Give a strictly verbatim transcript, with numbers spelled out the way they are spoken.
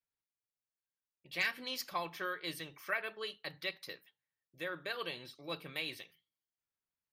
Japanese culture is incredibly addictive. Their buildings look amazing.